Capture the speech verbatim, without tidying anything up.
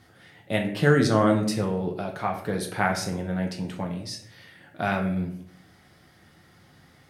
And it carries on till uh, Kafka's passing in the nineteen twenties. Um,